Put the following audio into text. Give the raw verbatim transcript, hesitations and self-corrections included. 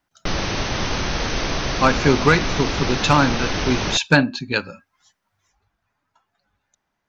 I feel grateful for the time that we have spent together.